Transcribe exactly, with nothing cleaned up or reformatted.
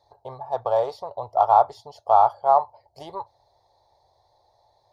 im hebräischen und arabischen Sprachraum blieben